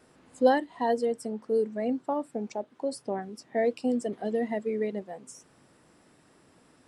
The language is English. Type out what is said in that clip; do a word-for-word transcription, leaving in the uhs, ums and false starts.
Flood hazards include rainfall from tropical storms, hurricanes and other heavy rain events.